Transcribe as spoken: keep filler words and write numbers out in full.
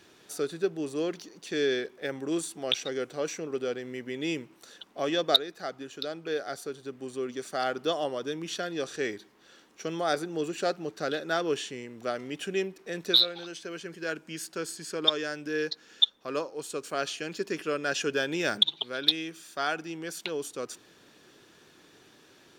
اساتید بزرگ که امروز ما شاگردهاشون رو داریم میبینیم، آیا برای تبدیل شدن به اساتید بزرگ فردا آماده میشن یا خیر؟ چون ما از این موضوع شاید مطلع نباشیم و میتونیم انتظار نداشته باشیم که در بیست تا سی سال آینده حالا استاد فرشیان که تکرار نشدنی هن، ولی فردی مثل استاد